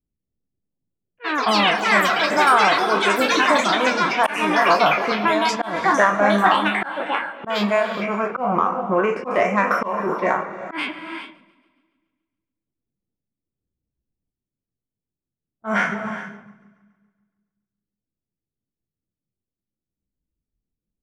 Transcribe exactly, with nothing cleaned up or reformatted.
哦，那那我觉得他在行业很差劲，那老板不应该让你加班吗？那应该不是会更忙，努力拓展一下客户这样。啊。